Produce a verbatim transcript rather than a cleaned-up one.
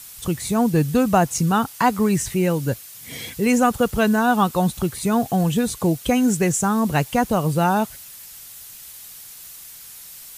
construction de deux bâtiments à Greasefield. Les entrepreneurs en construction ont jusqu'au quinze décembre à quatorze heures